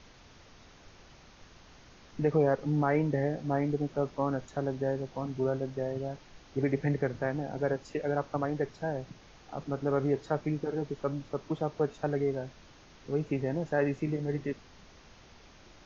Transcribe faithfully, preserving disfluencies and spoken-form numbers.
देखो यार, माइंड है, माइंड में कब कौन अच्छा लग जाएगा कौन बुरा लग जाएगा, ये भी डिपेंड करता है ना। अगर अच्छे अगर आपका माइंड अच्छा है, आप मतलब अभी अच्छा फील कर रहे हो, तो सब सब कुछ आपको अच्छा लगेगा। वही चीज है ना, शायद इसीलिए मेडिटेट